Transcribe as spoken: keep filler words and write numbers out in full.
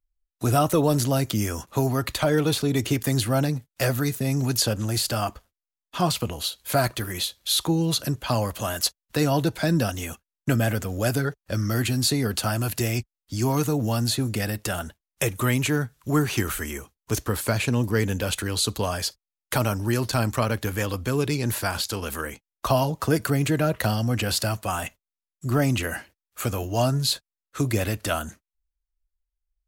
Without the ones like you, who work tirelessly to keep things running, everything would suddenly stop. Hospitals, factories, schools, and power plants, they all depend on you. No matter the weather, emergency, or time of day, you're the ones who get it done. At Grainger, we're here for you with professional-grade industrial supplies. Count on real-time product availability and fast delivery. Call, click Grainger dot com, or just stop by. Grainger, for the ones who get it done.